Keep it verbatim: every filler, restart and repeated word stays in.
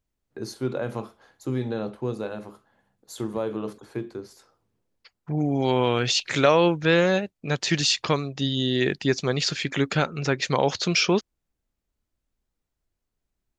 Es wird einfach, so wie in der Natur sein, einfach Survival of the Fittest. Uh, ich glaube, natürlich kommen die, die jetzt mal nicht so viel Glück hatten, sag ich mal, auch zum Schuss.